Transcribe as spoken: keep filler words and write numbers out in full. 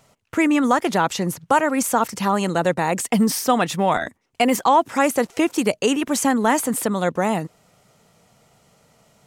premium luggage options, buttery soft Italian leather bags, and so much more. And is all priced at fifty to eighty percent less than similar brands.